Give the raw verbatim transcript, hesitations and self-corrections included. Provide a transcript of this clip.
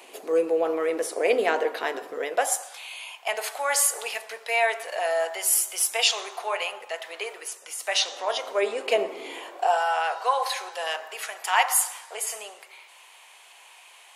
marimba one marimbas or any other kind of marimbas. And of course, we have prepared uh, this, this special recording that we did with this special project where you can uh, go through the different types, listening